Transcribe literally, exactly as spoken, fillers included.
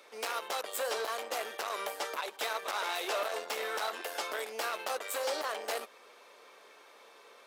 Bring a bottle and then come. I can buy you the rum. Bring a bottle and then